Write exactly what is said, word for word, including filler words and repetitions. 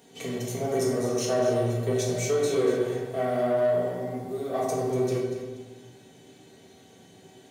Каким образом разрушали их в конечном счете, автор будет делать